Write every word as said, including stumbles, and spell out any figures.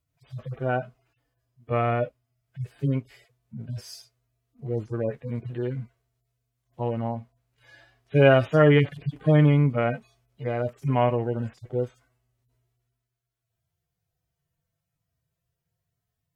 stuff like that. But I think this was the right thing to do, all in all. So yeah, sorry you have to keep cleaning, but yeah, that's the model we're going to stick with.